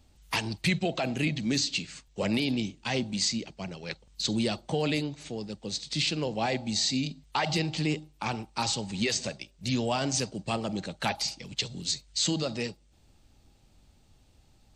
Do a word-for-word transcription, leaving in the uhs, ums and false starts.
and people can read mischief. Kwa nini I B C hapana weko? So we are calling for the constitution of I B C urgently and as of yesterday. Ndio waanze kupanga mikakati ya uchaguzi so that the